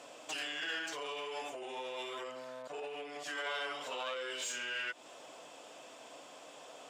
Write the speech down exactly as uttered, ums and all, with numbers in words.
今日成婚，同卷海誓。